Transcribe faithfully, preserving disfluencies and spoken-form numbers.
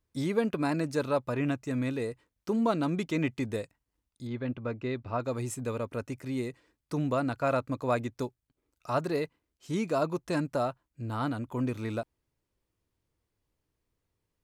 Event ಮ್ಯಾನೇಜರ್ರ ಪರಿಣತಿಯ ಮೇಲೆ ತುಂಬಾ ನಂಬಿಕೆನಿಟ್ಟಿದ್ದೆ, ಈವೆಂಟ್ ಬಗ್ಗೆ ಭಾಗವಹಿಸಿದವ್ರ ಪ್ರತಿಕ್ರಿಯೆ ತುಂಬಾ ನಕಾರಾತ್ಮಕವಾಗಿತ್ತು, ಆದ್ರೆ ಹೀಗಾಗುತ್ತೆ ಅಂತ ನಾನ್ ಅನ್ಕೊಂಡಿರ್ಲಿಲ್ಲ.